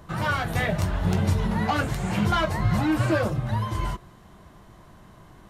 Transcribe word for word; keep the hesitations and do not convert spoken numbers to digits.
Als Slap